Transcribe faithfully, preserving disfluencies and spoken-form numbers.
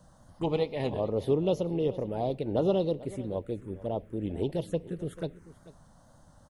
कुफ्र के अहद। और रसूलुल्लाह सल्लल्लाहु अलैहि वसल्लम ने यह फरमाया कि नज़र अगर किसी मौके के ऊपर आप पूरी नहीं कर सकते तो उसका